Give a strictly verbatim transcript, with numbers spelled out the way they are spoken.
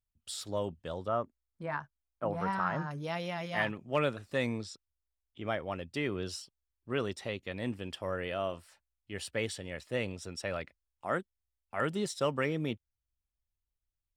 slow buildup Yeah. over time. Yeah. Yeah. Yeah. Yeah. And one of the things you might want to do is really take an inventory of your space and your things and say, like, are are these still bringing me